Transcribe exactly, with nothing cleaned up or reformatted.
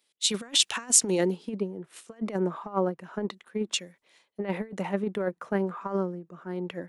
She rushed past me unheeding and fled down the hall like a hunted creature, and I heard the heavy door clang hollowly behind her.